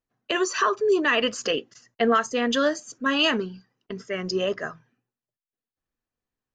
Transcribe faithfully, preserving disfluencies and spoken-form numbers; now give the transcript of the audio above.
It was held in the United States, in Los Angeles, Miami, and San Diego.